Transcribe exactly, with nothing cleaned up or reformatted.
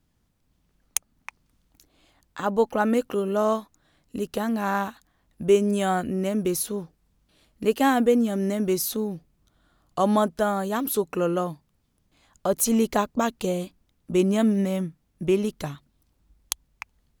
Aboklo amiklolo likyaga benyi mnebesu likyaga benyi mnebesu omoto yamsoklolo otilika kpake benyi mnem belika